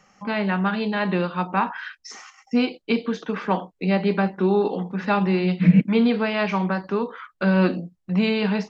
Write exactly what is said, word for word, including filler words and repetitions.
et la marina de Rabat, c'est époustouflant. Il y a des bateaux, on peut faire des mini-voyages en bateau, euh, des restaurants